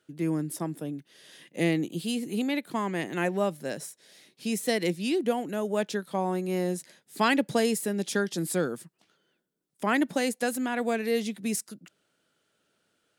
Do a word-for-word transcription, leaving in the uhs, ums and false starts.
doing something. And he, he made a comment, and I love this. He said, if you don't know what your calling is, find a place in the church and serve. Find a place. Doesn't matter what it is. You could be